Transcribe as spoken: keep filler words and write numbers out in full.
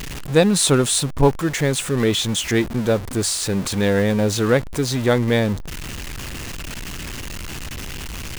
Then a sort of sepulchral transformation straightened up this centenarian as erect as a young man.